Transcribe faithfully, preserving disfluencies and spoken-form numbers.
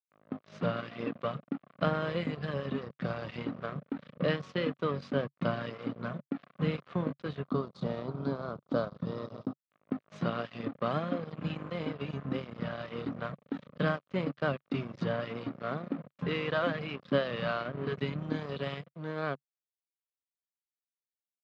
साहिबा आए घर काहे ना, ऐसे तो सताए ना, देखूं तुझको चैन आता है। साहिबा नींदे वींदे आए ना, रातें काटी जाए ना, तेरा ही ख्याल दिन रैन आता